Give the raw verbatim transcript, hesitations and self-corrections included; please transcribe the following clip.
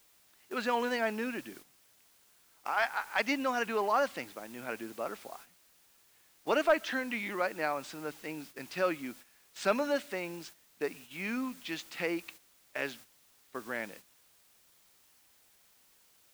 It was the only thing I knew to do. I, I didn't know how to do a lot of things, but I knew how to do the butterfly. What if I turn to you right now and some of the things and tell you some of the things that you just take as for granted?